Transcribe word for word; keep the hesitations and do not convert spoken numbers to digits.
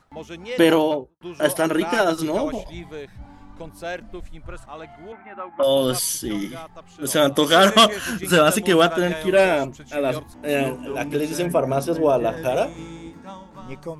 Może nie Pero dużo están ricas, ¿no? Concertos, imprez, ale głównie dał oh, sí. Se me antojaron. Se me hace que voy a tener que ir a, a las, eh, a que les dicen farmacias Guadalajara.